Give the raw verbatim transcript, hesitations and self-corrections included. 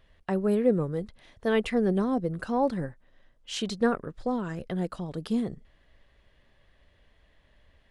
I waited a moment, then I turned the knob and called her. She did not reply, and I called again.